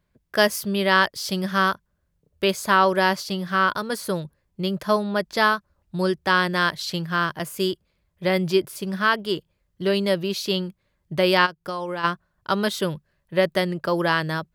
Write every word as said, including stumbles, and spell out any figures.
ꯀꯁꯃꯤꯔꯥ ꯁꯤꯡꯍ, ꯄꯦꯁꯥꯎꯔꯥ ꯁꯤꯡꯍ ꯑꯃꯁꯨꯡ ꯅꯤꯡꯊꯧꯃꯆꯥ ꯃꯨꯜꯇꯥꯅꯥ ꯁꯤꯡꯍ ꯑꯁꯤ ꯔꯟꯖꯤꯠ ꯁꯤꯡꯍꯒꯤ ꯂꯣꯏꯅꯕꯤꯁꯤꯡ ꯗꯌꯥ ꯀꯧꯔ ꯑꯃꯁꯨꯡ ꯔꯇꯟ ꯀꯧꯔꯅ